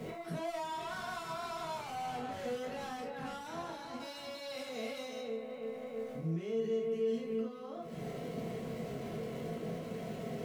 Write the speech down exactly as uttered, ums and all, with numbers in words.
ख्याल रखा है मेरे दिल को